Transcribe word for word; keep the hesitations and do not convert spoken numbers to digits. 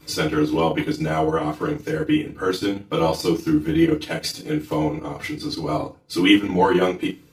center as well, because now we're offering therapy in person, but also through video, text, and phone options as well. So even more young people